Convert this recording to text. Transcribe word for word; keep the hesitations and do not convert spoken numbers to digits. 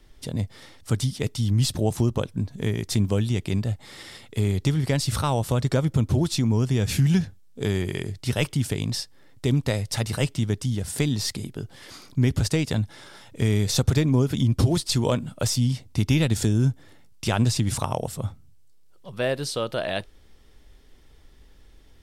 fordi at de misbruger fodbolden øh, til en voldelig agenda. Øh, det vil vi gerne sige fra overfor. Det gør vi på en positiv måde ved at hylde øh, de rigtige fans. Dem, der tager de rigtige værdier, fællesskabet, med på stadion. Øh, så på den måde i en positiv ånd at sige, det er det, der er det fede. De andre siger vi fra overfor. Og hvad er det så, der er